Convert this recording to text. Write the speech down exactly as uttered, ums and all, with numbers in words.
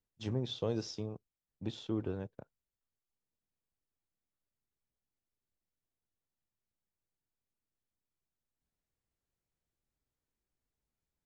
dimensões assim absurdas, né, cara?